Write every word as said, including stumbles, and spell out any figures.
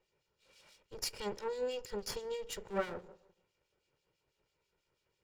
It can only continue to grow.